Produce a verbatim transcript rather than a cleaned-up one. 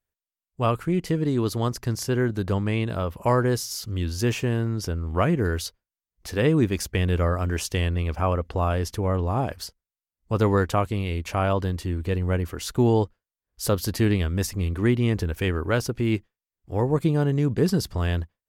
While creativity was once considered the domain of artists, musicians, and writers, today we've expanded our understanding of how it applies to our lives. Whether we're talking a child into getting ready for school, substituting a missing ingredient in a favorite recipe, or working on a new business plan,